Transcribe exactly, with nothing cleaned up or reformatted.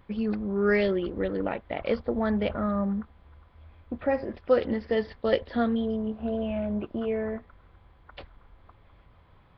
he really, really liked that. It's the one that um you press his foot and it says foot, tummy, hand, ear.